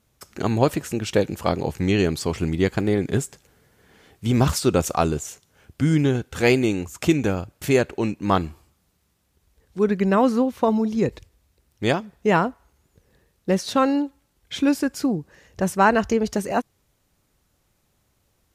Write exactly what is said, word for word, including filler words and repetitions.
am häufigsten gestellten Fragen auf Miriams Social-Media-Kanälen ist: Wie machst du das alles? Bühne, Trainings, Kinder, Pferd und Mann. Wurde genau so formuliert. Ja? Ja. Lässt schon Schlüsse zu. Das war, nachdem ich das erste